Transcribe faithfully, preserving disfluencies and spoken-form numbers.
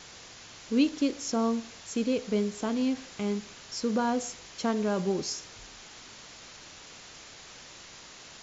Wykidd Song, Sidek Bin Saniff and Subhas Chandra Bose.